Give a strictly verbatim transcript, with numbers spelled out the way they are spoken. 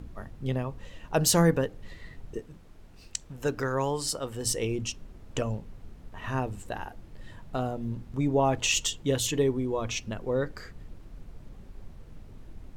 You know, I'm sorry, but the girls of this age don't have that. Um, we watched yesterday. We watched Network.